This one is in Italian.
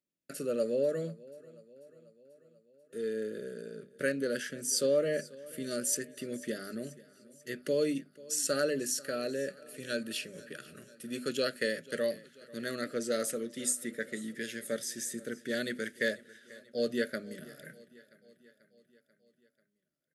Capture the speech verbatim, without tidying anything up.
da lavoro, eh, prende l'ascensore fino al settimo piano e poi sale le scale fino al decimo piano. Ti dico già che però non è una cosa salutistica che gli piace farsi sti tre piani, perché odia camminare.